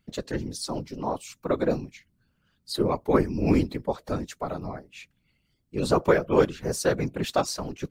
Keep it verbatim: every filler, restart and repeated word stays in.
a transmissão de nossos programas. Seu apoio é muito importante para nós. E os apoiadores recebem prestação de